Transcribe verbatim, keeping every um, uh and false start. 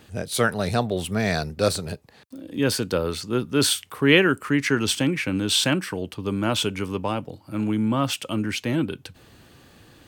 That certainly humbles man, doesn't it? Yes, it does. This creator-creature distinction is central to the message of the Bible, and we must understand it.